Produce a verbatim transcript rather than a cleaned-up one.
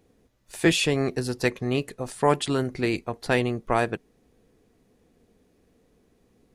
Phishing is a technique of fraudulently obtaining private